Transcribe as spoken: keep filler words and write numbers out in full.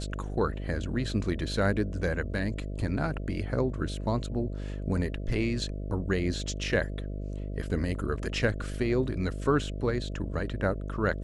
court has recently decided that a bank cannot be held responsible when it pays a raised check if the maker of the check failed in the first place to write it out correctly.